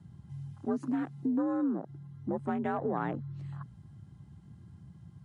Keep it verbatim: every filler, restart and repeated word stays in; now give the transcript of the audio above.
was not normal. We'll find out why.